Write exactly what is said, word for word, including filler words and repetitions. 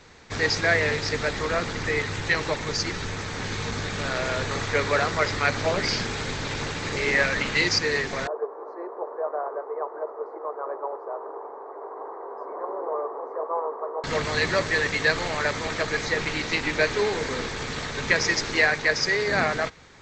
Tesla et avec ces bateaux-là, tout est, tout est encore possible. Euh, donc euh, voilà, moi je m'accroche. Et euh, l'idée c'est voilà, de pousser pour faire la, la meilleure place possible en arrivant au sable. Sinon, euh, concernant l'entraînement sur le Vendée Globe, bien évidemment, à la fois en termes de fiabilité du bateau, euh, de casser ce qu'il y a à casser, à la